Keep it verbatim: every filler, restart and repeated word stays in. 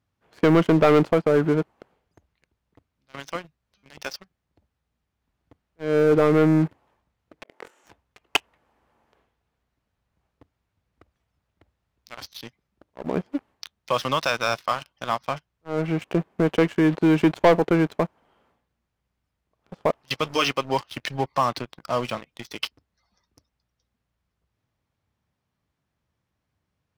Parce que moi j'ai une Diamond Sword, ça va aller plus vite. Diamond Sword? Tu veux ta sword? Euh, dans le même... Ah, c'est ah bon, ça? Passe-moi donc ta affaire, ta l'enfer. Ah, j'ai jeté. Mais check, j'ai du, j'ai du fer pour toi, j'ai du fer. J'ai pas de bois, j'ai pas de bois. J'ai plus de bois pas en tout. Ah oui, j'en ai, des sticks.